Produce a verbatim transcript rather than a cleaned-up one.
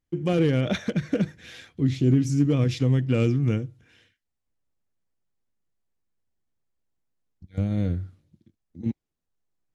Var ya. O şerefsizi bir haşlamak lazım da. Ha.